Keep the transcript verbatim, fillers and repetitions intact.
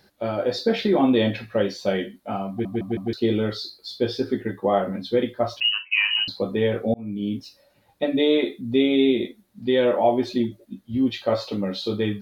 uh, especially on the enterprise side, uh, with, with, with scalers specific requirements, very custom for their own needs, and they they they are obviously huge customers, so they